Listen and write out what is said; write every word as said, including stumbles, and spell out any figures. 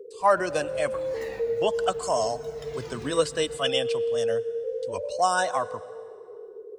harder than ever. Book a call with the Real Estate Financial Planner to apply our proposal.